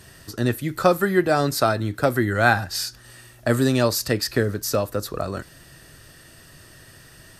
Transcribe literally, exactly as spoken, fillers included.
And if you cover your downside and you cover your ass, everything else takes care of itself. That's what I learned.